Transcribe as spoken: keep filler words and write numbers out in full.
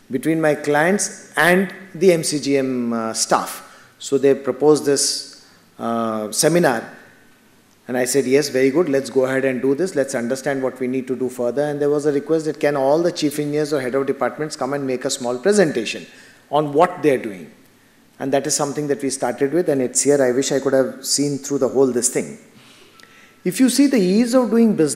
between my clients and the M C G M uh, staff. So they proposed this uh, seminar. And I said, yes, very good, let's go ahead and do this. Let's understand what we need to do further. And there was a request that can all the chief engineers or head of departments come and make a small presentation on what they're doing. And that is something that we started with, and it's here. I wish I could have seen through the whole this thing. If you see the ease of doing business,